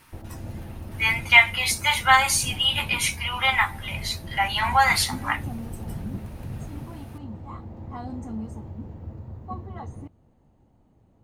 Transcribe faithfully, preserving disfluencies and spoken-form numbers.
D'entre aquestes va decidir escriure en anglès, la llengua de sa mare.